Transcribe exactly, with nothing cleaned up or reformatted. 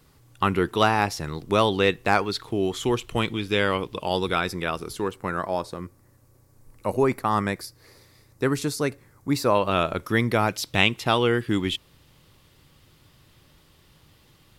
under glass and well lit. That was cool. Source Point was there. All the guys and gals at Source Point are awesome. Ahoy Comics. There was just like, we saw uh, a Gringotts bank teller who was